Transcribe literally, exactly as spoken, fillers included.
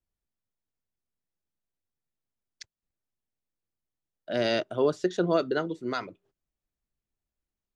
آه هو السكشن هو بناخده في المعمل.